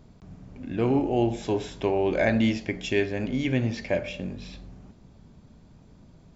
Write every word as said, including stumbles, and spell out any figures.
Low also stole Andy's pictures and even his captions.